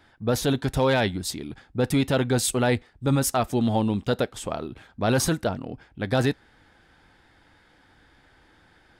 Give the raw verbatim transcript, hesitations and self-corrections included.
በስልክ ተወያዩ ሲል በትዊተር ገጹ ላይ በመጻፉ መሆኑም ተጠቅሷል። ባለስልጣኑ ለጋዜጣ